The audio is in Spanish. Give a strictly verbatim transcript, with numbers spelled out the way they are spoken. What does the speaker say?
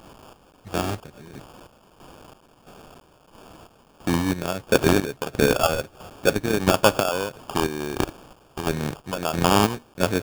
a ver, ya que me ha pasado que en Mananú, no sé